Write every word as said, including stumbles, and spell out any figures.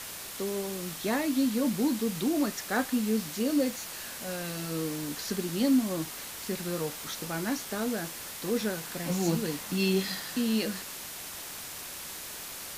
то я ее буду думать, как ее сделать э, современную сервировку, чтобы она стала тоже Вот. красивой. И И